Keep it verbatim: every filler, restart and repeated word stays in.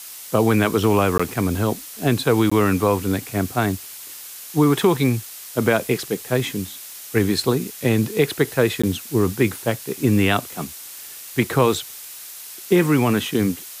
But when that was all over, I'd come and help. And so we were involved in that campaign. We were talking about expectations previously, and expectations were a big factor in the outcome because everyone assumed